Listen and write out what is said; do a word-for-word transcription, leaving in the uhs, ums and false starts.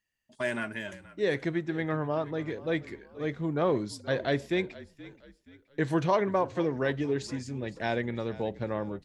plan on him. Yeah, it could be Domingo Germán. Like, like, like, who knows? I, I think if we're talking about for the regular season, like adding another bullpen arm or